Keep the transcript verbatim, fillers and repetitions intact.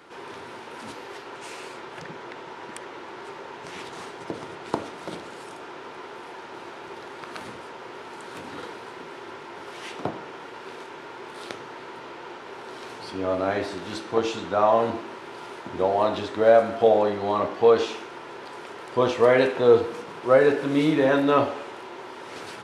See how nice it just pushes down. You don't want to just grab and pull. You want to push, push right at the right at the meat and the